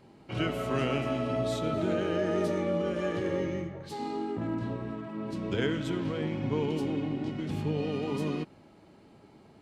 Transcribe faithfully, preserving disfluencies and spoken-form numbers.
Difference a day makes. There's a rainbow before.